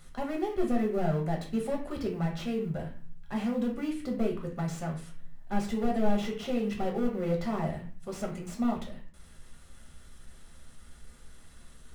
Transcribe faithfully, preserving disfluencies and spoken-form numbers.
I remember very well that before quitting my chamber, I held a brief debate with myself as to whether I should change my ordinary attire for something smarter.